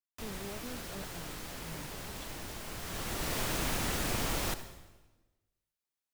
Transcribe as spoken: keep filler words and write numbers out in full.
The waters are out.